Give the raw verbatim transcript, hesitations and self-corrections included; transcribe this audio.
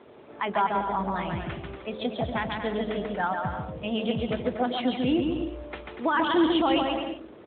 I got this online. It's just attached to the seatbelt, and you just put the brush your teeth. Wash and choice.